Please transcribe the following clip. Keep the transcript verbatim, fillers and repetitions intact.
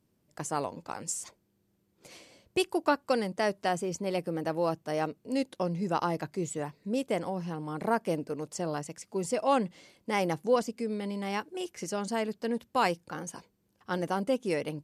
Salon kanssa. Pikku Kakkonen täyttää siis neljäkymmentä vuotta ja nyt on hyvä aika kysyä, miten ohjelma on rakentunut sellaiseksi kuin se on näinä vuosikymmeninä ja miksi se on säilyttänyt paikkansa. Annetaan tekijöiden